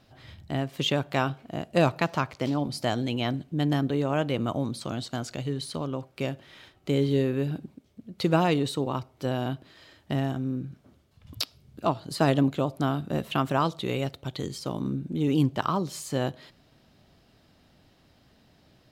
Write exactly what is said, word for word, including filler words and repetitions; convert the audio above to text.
eh, försöka eh, öka takten i omställningen, men ändå göra det med omsorg om svenska hushåll. Och eh, det är ju tyvärr ju så att eh, eh, ja, Sverigedemokraterna eh, framförallt ju är ett parti som ju inte alls... Eh,